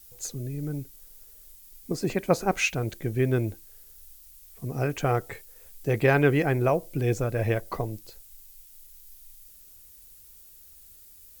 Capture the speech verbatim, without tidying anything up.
zu nehmen, muss ich etwas Abstand gewinnen vom Alltag, der gerne wie ein Laubbläser daherkommt.